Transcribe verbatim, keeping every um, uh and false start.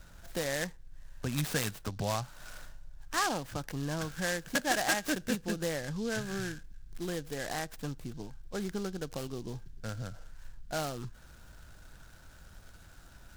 there. But you say it's Dubois. I don't fucking know, Kirk. You gotta ask the people there. Whoever lived there, ask them people. Or you can look it up on Google. Uh-huh. Um...